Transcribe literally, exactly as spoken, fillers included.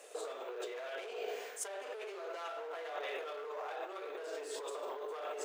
సమృద్ధి చేయాలని సంఖ్యపేటి వద్ద నూట యాభై ఎకరాల్లో అగ్రో ఇండస్ట్రీస్ కోసం ప్రభుత్వానికి